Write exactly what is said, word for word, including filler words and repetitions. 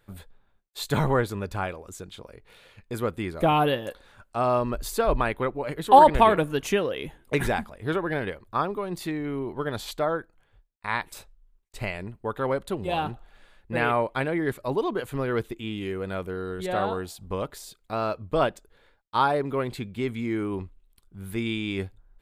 Star Wars in the title, essentially, is what these are. Got it. Um, so, Mike, what, what, here's what all we're gonna part do. of the chili. Exactly. Here's what we're going to do. I'm going to, we're going to start at ten, work our way up to yeah. one. Now, I know you're a little bit familiar with the E U and other yeah. Star Wars books, uh, but I am going to give you the